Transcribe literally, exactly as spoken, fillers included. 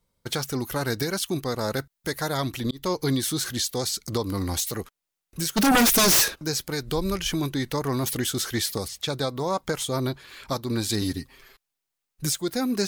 această lucrare de răscumpărare pe care a împlinit-o în Iisus Hristos, Domnul nostru. Discutăm astăzi despre Domnul și Mântuitorul nostru Iisus Hristos, cea de-a doua persoană a dumnezeirii. Discutăm